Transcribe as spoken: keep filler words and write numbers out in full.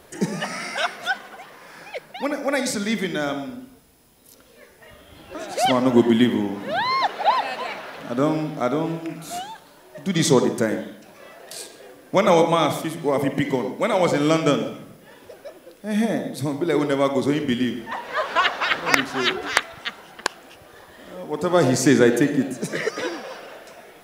when, I, when I used to live in, um, so I'm not gonna believe you. I don't, I don't do this all the time. When I was, my, well, if pick on. When I was in London, eh, some people will never go, so he believe. Whatever he says, I take it.